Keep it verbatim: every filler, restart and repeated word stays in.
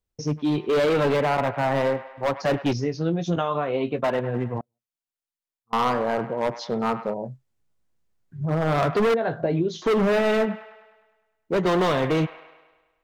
जैसे कि एआई वगैरह रखा है, बहुत सारी चीजें तो तुमने सुना होगा एआई के बारे में भी बहुत। हाँ यार, बहुत सुना तो है। हाँ, तुम्हें क्या लगता है यूजफुल है या दोनों है ठीक?